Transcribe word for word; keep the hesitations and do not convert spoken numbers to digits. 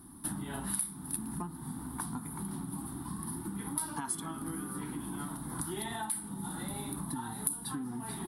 Yeah. Fun. Okay. Pastor. Yeah. I, I,